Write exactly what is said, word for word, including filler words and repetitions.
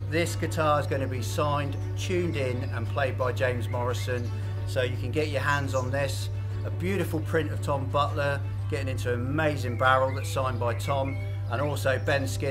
This guitar is going to be signed, tuned in and played by James Morrison, so you can get your hands on this. A beautiful print of Tom Butler, getting into an amazing barrel that's signed by Tom, and also Ben Skinner.